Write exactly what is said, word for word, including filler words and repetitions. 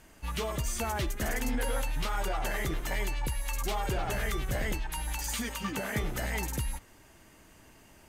Dark side, bang nigga, Mada, bang, bang, Wada, bang, bang, Sicky, bang, bang.